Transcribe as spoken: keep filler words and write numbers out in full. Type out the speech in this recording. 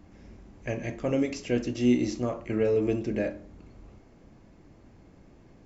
and economic strategy is not irrelevant to that